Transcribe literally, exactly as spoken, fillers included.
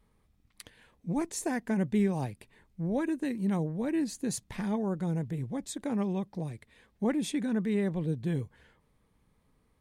What's that going to be like? What are the, you know, what is this power going to be? What's it going to look like? What is she going to be able to do?